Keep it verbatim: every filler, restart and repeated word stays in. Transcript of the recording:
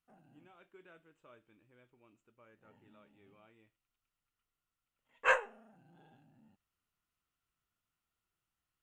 You're not a good advertisement, whoever wants to buy a doggy like you, are you?